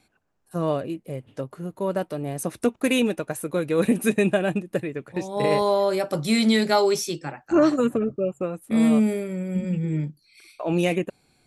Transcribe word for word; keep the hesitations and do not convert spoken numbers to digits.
そう、いえっと、空港だとね、ソフトクリームとかすごい行列で並んでたりとかして、おー、やっぱ牛乳が美味しいからか。そうそうそうそうそううそう。ーん。お土産とか